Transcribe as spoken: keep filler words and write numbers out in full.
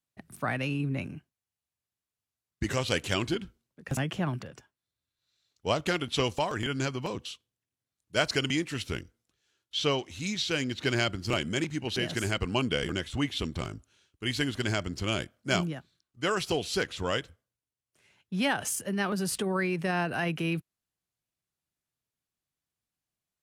Friday evening. Because I counted? Because I counted. Well, I've counted so far, and he doesn't have the votes. That's going to be interesting. So he's saying it's going to happen tonight. Many people say yes. It's going to happen Monday or next week sometime, but he's saying it's going to happen tonight. Now, yeah. There are still six, right? Yes, and that was a story that I gave